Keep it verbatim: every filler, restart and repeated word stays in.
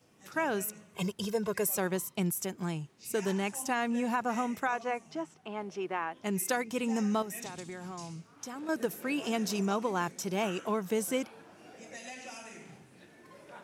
pros, and even book a service instantly. So the next time you have a home project, just Angie that and start getting the most out of your home. Download the free Angie mobile app today or visit